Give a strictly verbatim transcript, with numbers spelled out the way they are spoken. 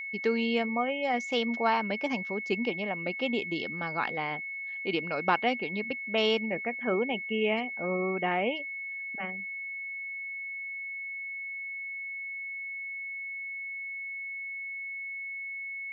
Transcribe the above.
Thì tôi ờ, mới ờ, xem qua mấy cái thành phố chính, kiểu như là mấy cái địa điểm mà gọi là địa điểm nổi bật ấy, kiểu như Big Ben rồi các thứ này kia ấy. Ừ đấy mà.